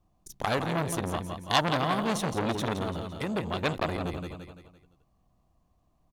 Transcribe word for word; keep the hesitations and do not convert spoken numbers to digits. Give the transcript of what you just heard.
Spiderman cinema അവൻ ആവേശം കൊള്ളിച്ചുവെന്നാണ് എന്റെ മകൻ പറയുന്നത്.